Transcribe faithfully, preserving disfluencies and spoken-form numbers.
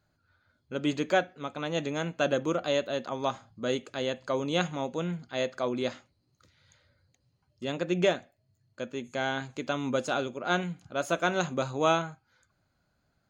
Lebih dekat maknanya dengan tadabbur ayat-ayat Allah, baik ayat kauniyah maupun ayat kauliyah. Yang ketiga, ketika kita membaca Al-Quran, rasakanlah bahwa